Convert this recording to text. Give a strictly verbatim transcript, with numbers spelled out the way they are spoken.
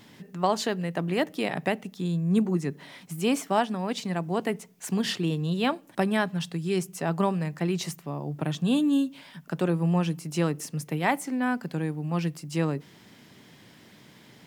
Волшебной таблетки, опять-таки, не будет. Здесь важно очень работать с мышлением. Понятно, что есть огромное количество упражнений, которые вы можете делать самостоятельно, которые вы можете делать